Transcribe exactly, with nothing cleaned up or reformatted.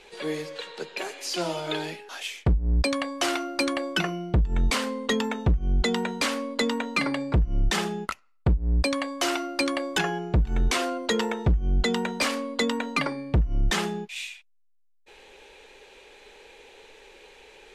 breathe, but that's alright. Hush.